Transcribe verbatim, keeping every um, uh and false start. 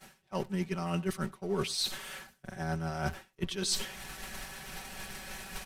helped me get on a different course. And uh, it just,